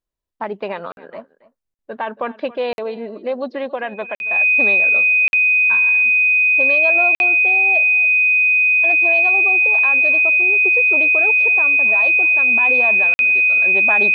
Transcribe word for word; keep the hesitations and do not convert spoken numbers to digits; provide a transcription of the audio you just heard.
বাড়িতে কেন আনলে? তো তারপর থেকে ওই লেবু চুরি করার ব্যাপারটা থেমে গেল। আর থেমে গেল বলতে, মানে থেমে গেল বলতে আর যদি কখনো কিছু চুরি করেও খেতাম বা যাই করতাম, বাড়ি আর জানানো যেত না যে বাড়ি